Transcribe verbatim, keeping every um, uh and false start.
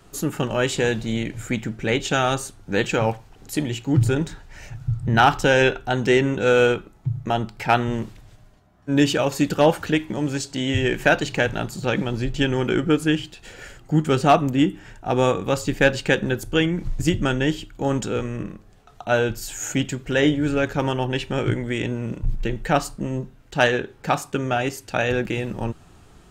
Von euch ja die Free-to-Play-Chars, welche auch ziemlich gut sind. Nachteil an denen, äh, man kann nicht auf sie draufklicken, um sich die Fertigkeiten anzuzeigen. Man sieht hier nur in der Übersicht, gut, was haben die, aber was die Fertigkeiten jetzt bringen, sieht man nicht. Und ähm, als Free-to-Play-User kann man noch nicht mal irgendwie in den Custom-Teil, Customize-Teil gehen und